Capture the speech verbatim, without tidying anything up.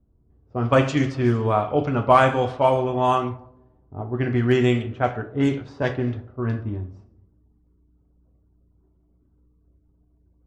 So I invite you to uh, open a Bible, follow along. Uh, we're going to be reading in chapter eight of Second Corinthians.